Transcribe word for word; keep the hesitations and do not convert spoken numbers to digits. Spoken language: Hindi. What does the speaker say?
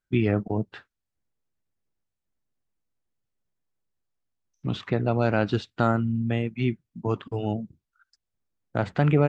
भी है बहुत। उसके अलावा राजस्थान में भी बहुत घूमा हूँ। राजस्थान के बारे